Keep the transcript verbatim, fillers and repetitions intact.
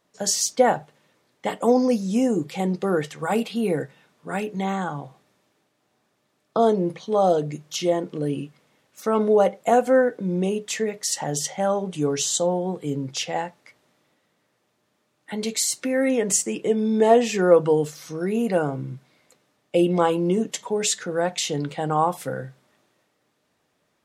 a step that only you can birth right here, right now. Unplug gently from whatever matrix has held your soul in check and experience the immeasurable freedom a minute course correction can offer.